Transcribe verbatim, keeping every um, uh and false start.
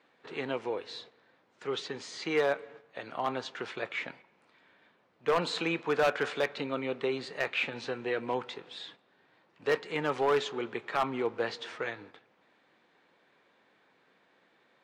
inner voice through sincere and honest reflection. Don't sleep without reflecting on your day's actions and their motives. That inner voice will become your best friend.